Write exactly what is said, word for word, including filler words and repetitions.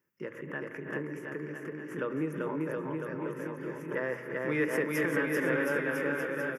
Y al final, al final, lo mismo, lo mismo, lo mismo, ya es muy decepcionante.